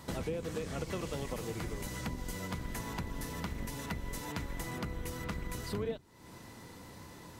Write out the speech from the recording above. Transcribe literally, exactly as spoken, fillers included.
അദ്ദേഹത്തിന്റെ അടുത്ത വൃത്തങ്ങൾ പറഞ്ഞിരിക്കുന്നത്. സൂര്യ